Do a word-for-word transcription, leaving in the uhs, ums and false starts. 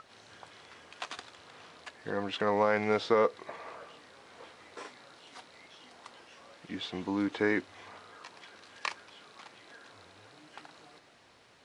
Here I'm just going to line this up. Use some blue tape.